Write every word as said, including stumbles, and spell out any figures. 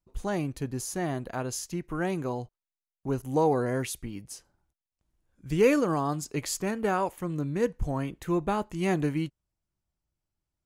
the plane to descend at a steeper angle with lower airspeeds. The ailerons extend out from the midpoint to about the end of each